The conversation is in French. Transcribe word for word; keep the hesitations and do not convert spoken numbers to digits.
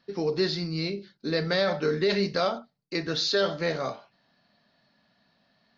pour désigner les maires de Lérida et de Cervera.